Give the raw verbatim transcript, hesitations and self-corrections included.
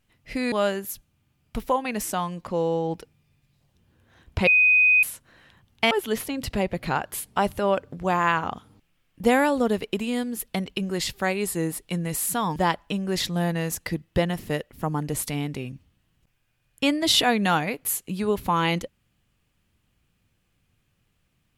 who was performing a song called Paper Cuts. And I was listening to Paper Cuts, I thought, wow, there are a lot of idioms and English phrases in this song that English learners could benefit from understanding. In the show notes, you will find